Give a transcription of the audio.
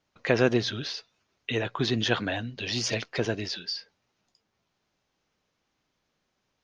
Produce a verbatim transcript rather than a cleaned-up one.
Casadesus est la cousine germaine de Gisèle Casadesus.